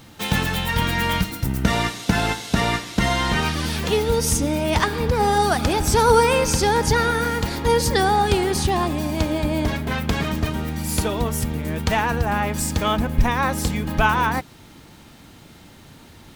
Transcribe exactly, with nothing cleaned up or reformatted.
You say I know it's a waste of time, there's no use trying. So scared that life's gonna pass you by.